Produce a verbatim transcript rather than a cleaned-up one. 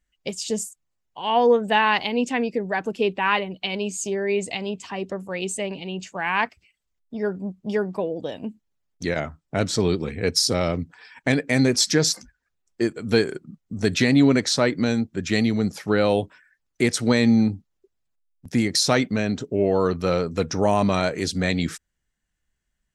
it's just all of that. Anytime you can replicate that in any series, any type of racing, any track, you're you're golden. Yeah, absolutely. It's um and and it's just it, the the genuine excitement, the genuine thrill. It's when the excitement or the the drama is manufactured